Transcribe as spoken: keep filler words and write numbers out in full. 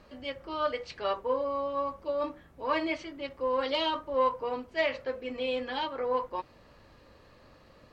Де колечка боком, ой не сиди, Коля, боком, це ж тобі не навроком.